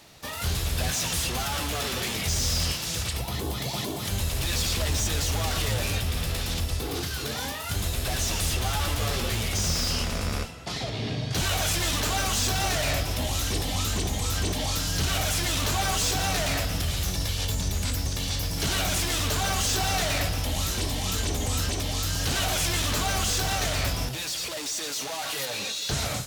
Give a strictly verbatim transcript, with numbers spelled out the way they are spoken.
That's a fly release. This place is rocking. That's a fly release. I feel the crowd shake. I feel the crowd shake. I feel the crowd shake. I feel the crowd shake. This place is rocking.